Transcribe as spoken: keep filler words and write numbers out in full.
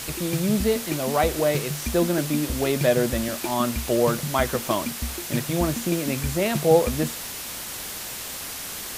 If you use it in the right way, it's still going to be way better than your onboard microphone. And if you want to see an example of this